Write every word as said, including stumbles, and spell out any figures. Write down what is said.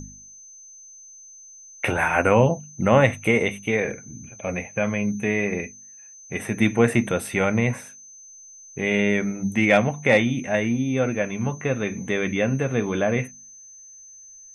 Claro, no, es que, es que honestamente ese tipo de situaciones, eh, digamos que hay, hay organismos que re- deberían de regular